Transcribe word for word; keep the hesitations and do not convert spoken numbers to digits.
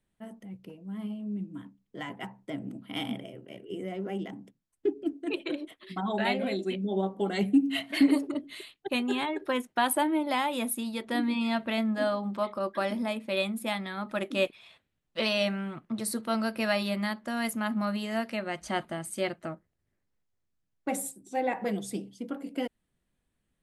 Gata que va en mi mano. La gata en mujeres, bebida y bailando. Más o menos el Vale, que- ritmo va por ahí. genial, pues pásamela y así yo también aprendo un poco cuál es la diferencia, ¿no? Porque em, yo supongo que vallenato es más movido que bachata, ¿cierto? Pues, rela- bueno, sí, sí, porque es que